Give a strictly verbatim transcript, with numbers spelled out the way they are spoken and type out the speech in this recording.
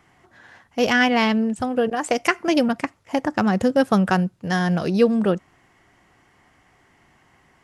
A I làm xong rồi nó sẽ cắt, nói chung là cắt hết tất cả mọi thứ cái phần còn, ờ, nội dung rồi